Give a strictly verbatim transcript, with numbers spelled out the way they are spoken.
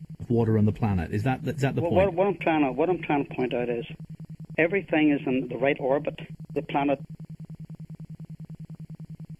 water on the planet. Is that is that the well, point? What, what I'm trying to what I'm trying to point out is everything is in the right orbit. The planet